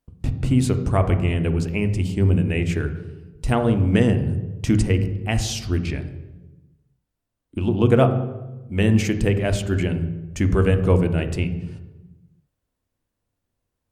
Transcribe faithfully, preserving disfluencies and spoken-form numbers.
piece of propaganda was anti-human in nature, telling men to take estrogen. You look it up. Men should take estrogen to prevent COVID nineteen.